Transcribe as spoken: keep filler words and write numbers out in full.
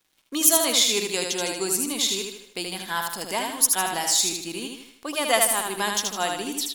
میزان شیر یا جایگزین شیر بین هفت تا ده روز قبل از شیرگیری باید از تقریباً چهار لیتر